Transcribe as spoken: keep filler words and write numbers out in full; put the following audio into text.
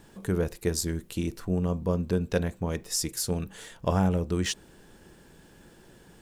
következő két hónapban döntenek majd Szikszón a háladó is.